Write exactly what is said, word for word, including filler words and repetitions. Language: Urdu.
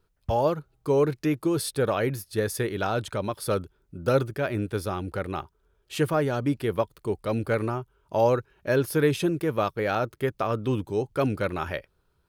اور کورٹیکوسٹیرائڈز جیسے علاج کا مقصد درد کا انتظام کرنا، شفا یابی کے وقت کو کم کرنا اور السریشن کے واقعات کے تعدد کو کم کرنا ہے۔